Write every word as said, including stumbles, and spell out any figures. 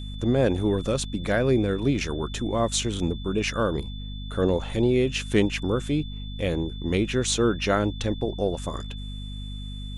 The men who were thus beguiling their leisure were two officers in the British Army, Colonel Heneage Finch Murphy and Major Sir John Temple Oliphant.